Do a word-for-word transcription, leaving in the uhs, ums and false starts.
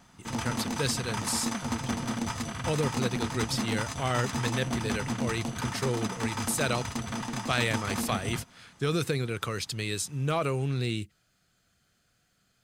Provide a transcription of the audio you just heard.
in terms of dissidents and other political groups here, are manipulated or even controlled or even set up by M I five. The other thing that occurs to me is not only